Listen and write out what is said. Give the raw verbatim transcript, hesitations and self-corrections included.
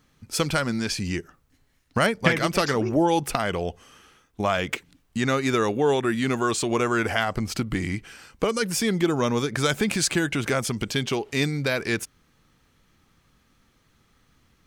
sometime in this year, right? Like, Maybe I'm talking week. a world title, like, you know, either a world or universal, whatever it happens to be. But I'd like to see him get a run with it because I think his character's got some potential in that it's